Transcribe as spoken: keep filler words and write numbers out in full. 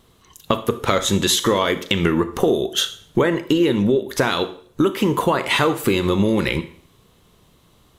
of the person described in the report. When Ian walked out looking quite healthy in the morning,